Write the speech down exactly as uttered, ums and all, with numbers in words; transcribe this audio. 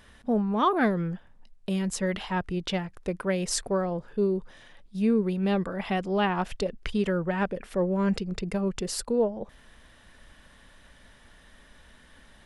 "Oh, Marm," answered Happy Jack the Gray Squirrel, who, you remember, had laughed at Peter Rabbit for wanting to go to school.